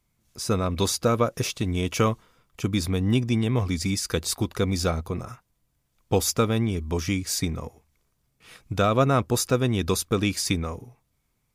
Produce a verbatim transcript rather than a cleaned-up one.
sa nám dostáva ešte niečo, čo by sme nikdy nemohli získať skutkami zákona. Postavenie Božích synov. Dáva nám postavenie dospelých synov.